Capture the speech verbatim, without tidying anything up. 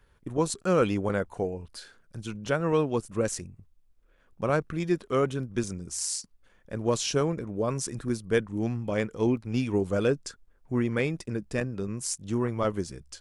It was early when I called, and the general was dressing. But I pleaded urgent business, and was shown at once into his bedroom by an old negro valet, who remained in attendance during my visit.